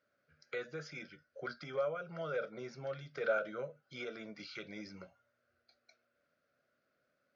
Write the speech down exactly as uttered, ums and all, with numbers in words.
Es decir, cultivaba el modernismo literario y el indigenismo.